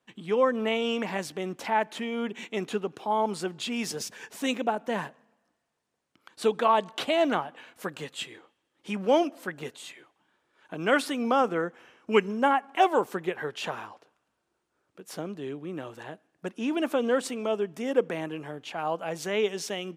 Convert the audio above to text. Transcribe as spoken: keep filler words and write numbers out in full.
Your name has been tattooed into the palms of Jesus. Think about that. So God cannot forget you. He won't forget you. A nursing mother would not ever forget her child. But some do, we know that. But even if a nursing mother did abandon her child, Isaiah is saying